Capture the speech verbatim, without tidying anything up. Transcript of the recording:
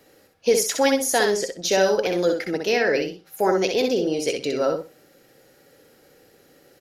His twin sons Joe and Luke McGarry form the indie music duo